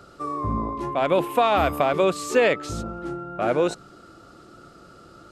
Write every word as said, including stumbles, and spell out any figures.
five oh five, five oh six, five oh